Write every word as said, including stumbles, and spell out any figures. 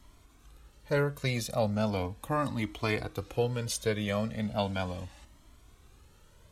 Heracles Almelo currently play at the Pullman Stadion in Almelo.